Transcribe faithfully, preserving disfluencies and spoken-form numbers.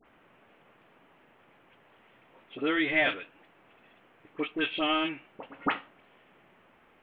So there you have it. Put this on,